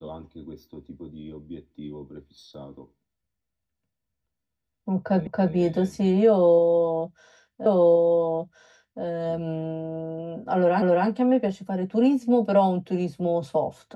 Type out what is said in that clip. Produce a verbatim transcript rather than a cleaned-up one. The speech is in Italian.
anche questo tipo di obiettivo prefissato. Ho cap- capito, sì, io, io, ehm, allora, allora, anche a me piace fare turismo, però un turismo soft,